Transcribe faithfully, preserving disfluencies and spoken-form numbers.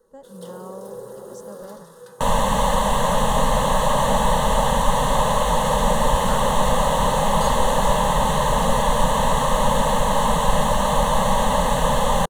But no, it was no better.